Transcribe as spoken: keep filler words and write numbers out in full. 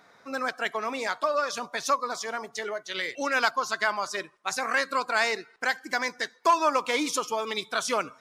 de nuestra economía. Todo eso empezó con la señora Michelle Bachelet. Una de las cosas que vamos a hacer va a ser retrotraer prácticamente todo lo que hizo su administración.